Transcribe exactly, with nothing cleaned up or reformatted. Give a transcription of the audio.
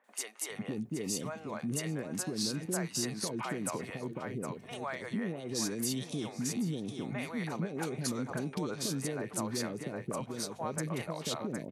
见界面也喜欢软件能真实在线所拍照片。另外一个原因是奇异用心，因为为他们腾出了更多的时间来照相，而不是花在电脑上。